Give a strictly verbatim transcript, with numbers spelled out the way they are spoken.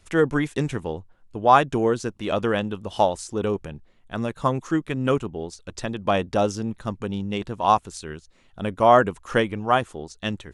After a brief interval, the wide doors at the other end of the hall slid open, and the Konkrookan notables, attended by a dozen company native officers and a guard of Kragan rifles, entered.